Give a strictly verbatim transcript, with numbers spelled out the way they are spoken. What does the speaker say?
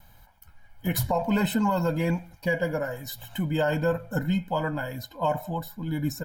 Its population was again categorized to be either repolonized or forcefully resettled.